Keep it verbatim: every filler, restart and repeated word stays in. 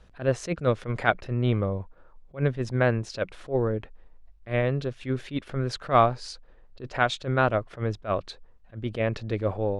At a signal from Captain Nemo, one of his men stepped forward, and, a few feet from this cross, detached a mattock from his belt and began to dig a hole.